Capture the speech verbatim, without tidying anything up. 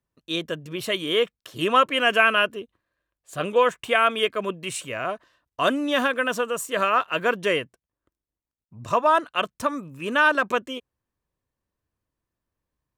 एतद्विषये किमपि न जानाति। सङ्गोष्ठ्याम् एकमुद्दिश्य अन्यः गणसदस्यः अगर्जयत्, भवान् अर्थं विना लपति।